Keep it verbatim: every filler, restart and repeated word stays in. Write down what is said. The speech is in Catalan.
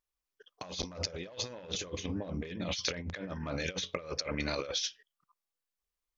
Els materials en els jocs normalment es trenquen en maneres predeterminades.